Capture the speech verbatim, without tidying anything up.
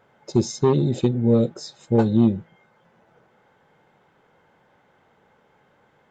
to see if it works for you.